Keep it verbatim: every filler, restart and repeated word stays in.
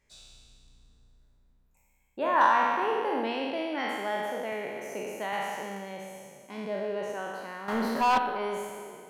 Yeah, I think the main thing that's led to their success in this N W S L Challenge Cup is